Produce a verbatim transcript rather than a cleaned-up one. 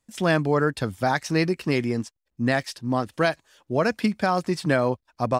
its land border to vaccinated Canadians next month. Brett, what do Peak Pals need to know about